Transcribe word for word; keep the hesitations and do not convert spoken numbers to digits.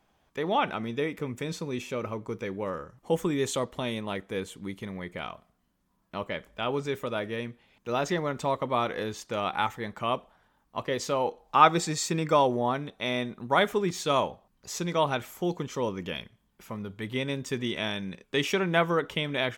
they won. I mean, they convincingly showed how good they were. Hopefully they start playing like this week in and week out. Okay, that was it for that game. The last game I'm going to talk about is the African Cup. Okay, so obviously Senegal won, and rightfully so. Senegal had full control of the game from the beginning to the end. They should have never came to